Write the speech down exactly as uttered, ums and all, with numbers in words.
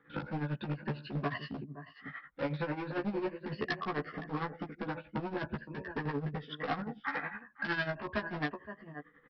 trochę rzeczywistości Basi. Także jeżeli jesteś akurat w sytuacji, która przypomina tę sytuację z Zbyszkiem, popracuj nad